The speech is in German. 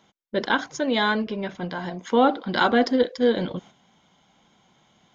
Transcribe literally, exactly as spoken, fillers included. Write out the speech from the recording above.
Mit achtzehn Jahren ging er von daheim fort und arbeitete in